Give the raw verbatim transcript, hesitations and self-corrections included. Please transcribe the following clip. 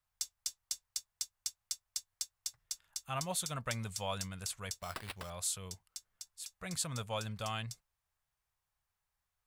And I'm also going to bring the volume of this right back as well. So let's bring some of the volume down.